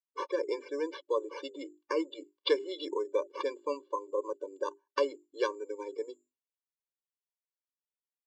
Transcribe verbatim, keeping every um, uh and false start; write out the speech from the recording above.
Star insurance ꯄꯣꯂꯤꯁꯤꯒꯤ ꯑꯩꯒꯤ ꯆꯍꯤꯒꯤ ꯑꯣꯏꯕ ꯁꯦꯟꯐꯝ ꯐꯪꯕ ꯃꯇꯝꯗ ꯑꯩ ꯌꯥꯝꯅ ꯅꯨꯡꯉꯥꯏꯒꯅꯤ꯫